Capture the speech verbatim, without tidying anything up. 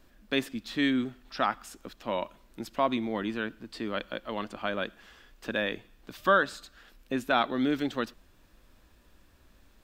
basically two tracks of thought. There's probably more. These are the two I, I wanted to highlight today. The first is that we're moving towards